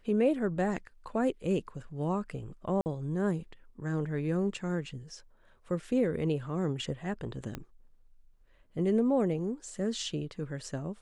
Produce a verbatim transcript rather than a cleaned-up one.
He made her back quite ache with walking all night round her young charges, for fear any harm should happen to them. And in the morning says she to herself,